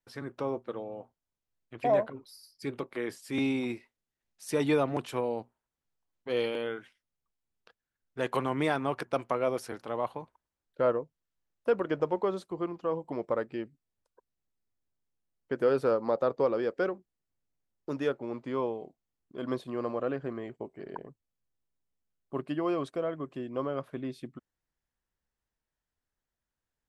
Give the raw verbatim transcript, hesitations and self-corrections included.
y todo, pero en fin y al Oh, cabo siento que sí, sí ayuda mucho el- la economía, ¿no? ¿Qué tan pagado es el trabajo? claro. Sí, porque tampoco vas a escoger un trabajo como para que, que te vayas a matar toda la vida. Pero un día con un tío, él me enseñó una moraleja y me dijo que, ¿por qué yo voy a buscar algo que no me haga feliz?